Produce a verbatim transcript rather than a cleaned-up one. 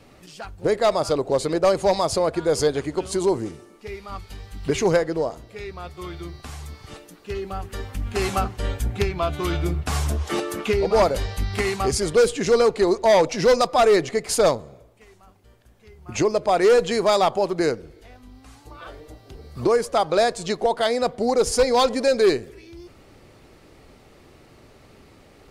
Vem cá, Marcelo Costa, me dá uma informação aqui decente aqui que eu preciso ouvir. Queima. Deixa o reggae no ar. Queima doido. Queima, queima, queima doido. Queima, vambora. Queima. Esses dois tijolos é o quê? Ó, oh, o tijolo da parede, o que que são? Queima, queima. O tijolo da parede, vai lá, aponta o dedo. Dois tabletes de cocaína pura sem óleo de dendê.